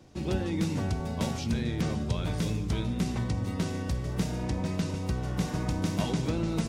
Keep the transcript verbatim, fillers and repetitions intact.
Regen, auf Schnee, auf Eis und Wind. Auch wenn es